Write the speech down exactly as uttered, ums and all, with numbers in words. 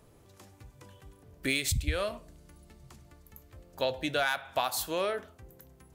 paste here, copy the app password,